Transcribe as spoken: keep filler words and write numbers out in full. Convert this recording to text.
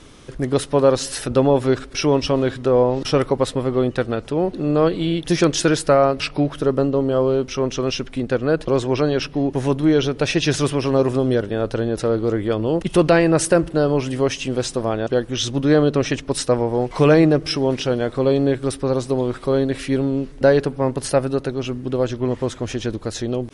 gospodarstw domowych przyłączonych do szerokopasmowego internetu, no i tysiąc czterysta szkół, które będą miały przyłączony szybki internet. Rozłożenie szkół powoduje, że ta sieć jest rozłożona równomiernie na terenie całego regionu i to daje następne możliwości inwestowania. Jak już zbudujemy tą sieć podstawową, kolejne przyłączenia, kolejnych gospodarstw domowych, kolejnych firm, daje to podstawy do tego, żeby budować ogólnopolską sieć edukacyjną.